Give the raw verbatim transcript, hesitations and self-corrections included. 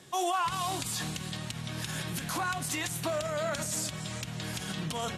Out, the clouds disperse, but